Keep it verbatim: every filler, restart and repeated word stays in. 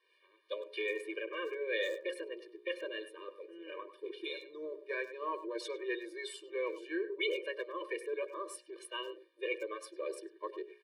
Donc, euh, c'est vraiment là, euh, personnalisable, personnalisable, donc c'est vraiment trop chouette. Et nos gagnants voient ça réalisé sous leurs yeux? Oui, exactement. On fait ça là, en succursale, directement sous leurs yeux. OK.